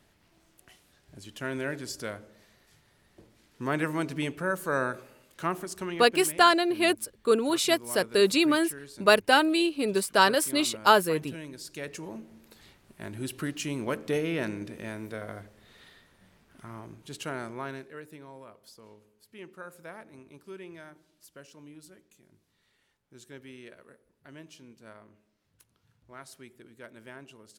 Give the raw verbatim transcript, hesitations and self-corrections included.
As you turn there, just uh, remind everyone to be in prayer for our conference coming up in May. Pakistanan hits کُنوُہ شیتھ ستتأجی منٛز برطانوی ہندوستانس نش آزٲدی. And who's preaching what day and and uh, um, just trying to line it, everything all up. So just be in prayer for that, including uh, special music. And there's going to be, uh, I mentioned um, last week that we've got an evangelist